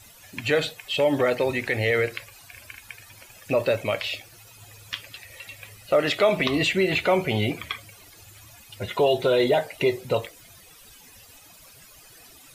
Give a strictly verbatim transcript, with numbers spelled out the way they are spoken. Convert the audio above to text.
Just some rattle, you can hear it, not that much. So this company, the Swedish company, it's called uh, Jackkit dot